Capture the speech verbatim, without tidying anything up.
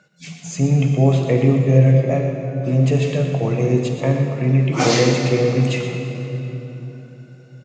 Seeing post-educated at Winchester College and Trinity College, Cambridge.